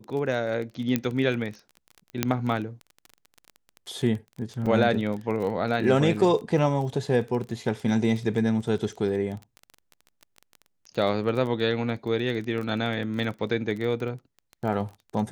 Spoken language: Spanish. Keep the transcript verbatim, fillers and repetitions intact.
cobra quinientos mil al mes. El más malo. Sí, O al literalmente. año, por, al año, Lo ponele. único que no me gusta de ese deporte es que al final tienes que depender mucho de tu escudería. Claro, es verdad porque hay alguna escudería que tiene una nave menos potente que otra. Claro, entonces